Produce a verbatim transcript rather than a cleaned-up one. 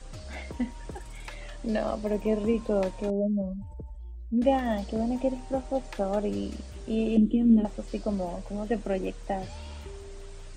No, pero qué rico, qué bueno. Mira, qué bueno que eres profesor y, y en qué andas así como, cómo te proyectas.